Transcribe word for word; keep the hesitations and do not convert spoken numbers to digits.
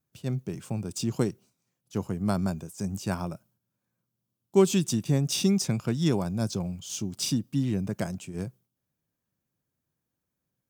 偏北风的机会就会慢慢的增加了。过去几天清晨和夜晚那种暑气逼人的感觉，